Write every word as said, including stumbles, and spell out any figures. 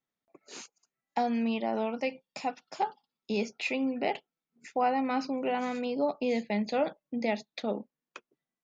Admirador de Kafka y Strindberg, fue además un gran amigo y defensor de Artaud.